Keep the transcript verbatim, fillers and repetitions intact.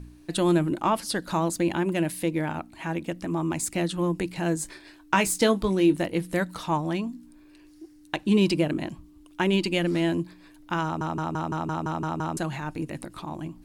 And if an officer calls me, I'm going to figure out how to get them on my schedule, because I still believe that if they're calling, you need to get them in. I need to get them in. Um, um, um, um, um, um, I'm so happy that they're calling.